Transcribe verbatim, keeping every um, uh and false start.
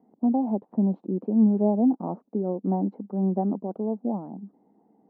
When they had finished eating, Noureddin asked the old man to bring them a bottle of wine.